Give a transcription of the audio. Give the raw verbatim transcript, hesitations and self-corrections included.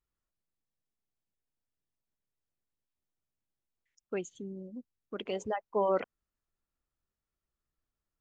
Pues sí, porque es la cor.